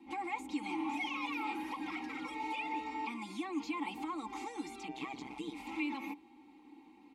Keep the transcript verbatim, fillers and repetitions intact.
to rescue him. And the young Jedi follow clues to catch a thief. May the